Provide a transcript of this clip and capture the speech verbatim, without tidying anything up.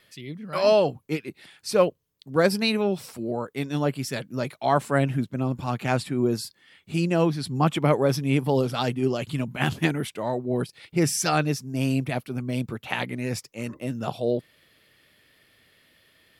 received, right? Oh, it, it so Resident Evil four, and, and like you said, like our friend who's been on the podcast, who is, he knows as much about Resident Evil as I do, like, you know, Batman or Star Wars. His son is named after the main protagonist, and, and the whole